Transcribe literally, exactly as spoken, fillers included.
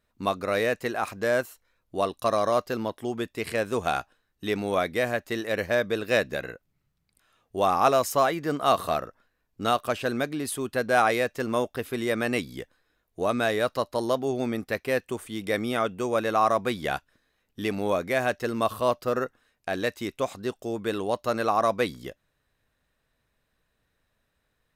مجريات الأحداث والقرارات المطلوب اتخاذها لمواجهة الإرهاب الغادر. وعلى صعيد آخر، ناقش المجلس تداعيات الموقف اليمني وما يتطلبه من تكاتف جميع الدول العربية لمواجهة المخاطر التي تحدق بالوطن العربي.